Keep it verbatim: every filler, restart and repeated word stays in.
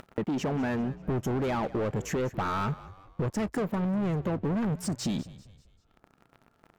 弟兄们补足了我的缺乏，我在各方面都不让自己